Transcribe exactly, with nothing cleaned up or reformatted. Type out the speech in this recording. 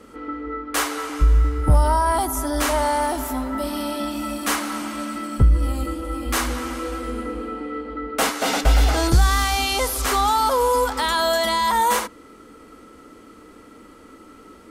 What's left for me? The lights go out.